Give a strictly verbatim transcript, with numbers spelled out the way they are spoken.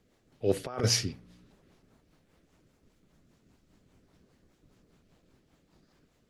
o Farsi.